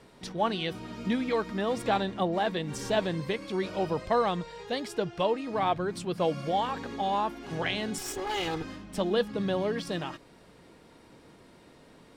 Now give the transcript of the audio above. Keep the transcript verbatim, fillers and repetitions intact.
twentieth, New York Mills got an eleven seven victory over Perham thanks to Bodie Roberts with a walk-off grand slam to lift the Millers in a